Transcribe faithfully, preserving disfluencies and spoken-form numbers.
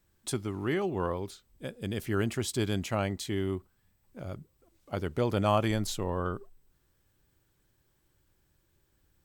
to the real world, and if you're interested in trying to uh, either build an audience or